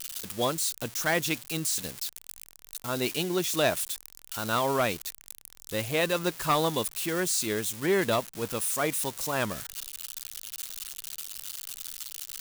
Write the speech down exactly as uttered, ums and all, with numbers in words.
At once, a tragic incident. On the English left, on our right, the head of the column of cuirassiers reared up with a frightful clamor.